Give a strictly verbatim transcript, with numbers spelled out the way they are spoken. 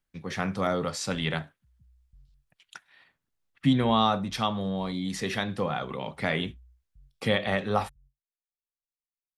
cinquecento euro a salire, fino a, diciamo, i seicento euro, ok? Che è la